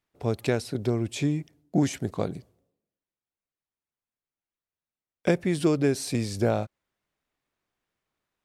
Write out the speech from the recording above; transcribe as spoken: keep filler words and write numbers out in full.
پادکست داروچی گوش میکنید. اپیزود سیزده